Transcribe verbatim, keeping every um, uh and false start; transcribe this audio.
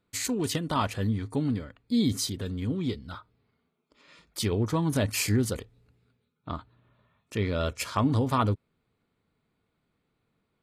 数千大臣与宫女一起的牛饮呐、啊，酒装在池子里啊，这个长头发的